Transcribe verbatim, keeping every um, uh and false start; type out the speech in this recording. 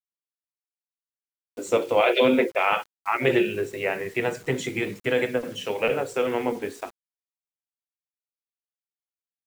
بالضبط، وعايز أقول لِك ع عامل ال يعني في ناس بتمشي ج كتيرة جدًا في الشغلانة بسبب إن هُم ما بيستح